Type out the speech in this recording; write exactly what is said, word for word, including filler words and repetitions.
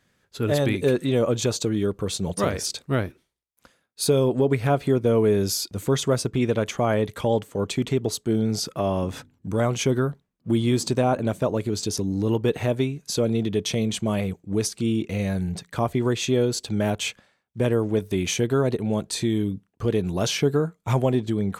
so to and, speak. Uh, you know, adjust to your personal taste. Right, right. So what we have here, though, is the first recipe that I tried called for two tablespoons of brown sugar. We used that, and I felt like it was just a little bit heavy, so I needed to change my whiskey and coffee ratios to match better with the sugar. I didn't want to put in less sugar. I wanted to inc-